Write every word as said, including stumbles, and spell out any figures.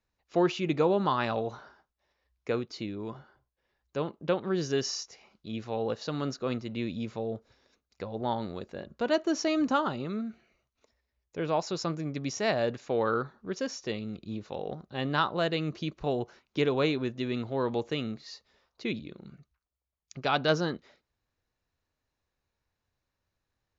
force you to go a mile. Go to. Don't don't resist evil. If someone's going to do evil, go along with it. But at the same time, there's also something to be said for resisting evil and not letting people get away with doing horrible things to you. God doesn't